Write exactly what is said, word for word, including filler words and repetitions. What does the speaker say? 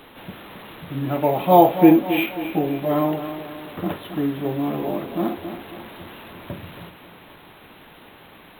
And you have our half inch ball valve, that screws on there like that.